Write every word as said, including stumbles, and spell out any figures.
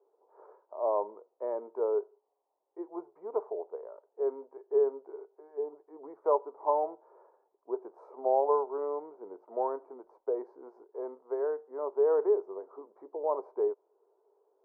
Um, and uh, it was beautiful there. And, and, and we felt at home with its smaller rooms and its more intimate spaces. And there, you know, there it is. Like, who, people want to stay